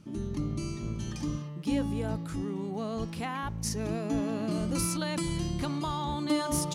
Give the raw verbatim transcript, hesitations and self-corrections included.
Give your cruel captor the slip. Come on and